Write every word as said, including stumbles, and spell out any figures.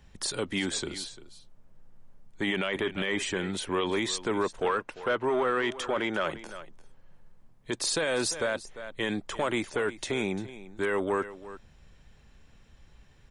its abuses. The United Nations released the report February twenty-ninth. It says that in twenty thirteen there were